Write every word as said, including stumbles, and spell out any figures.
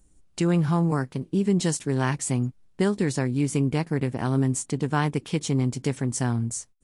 Doing homework and even just relaxing, builders are using decorative elements to divide the kitchen into different zones.